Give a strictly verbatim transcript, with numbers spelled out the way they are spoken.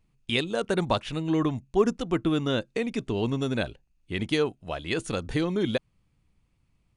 എല്ലാത്തരം ഭക്ഷണങ്ങളോടും പൊരുത്തപ്പെട്ടുവെന്ന് എനിക്ക് തോന്നുന്നതിനാൽ എനിക്ക് വലിയ ശ്രദ്ധയൊന്നുമില്ല.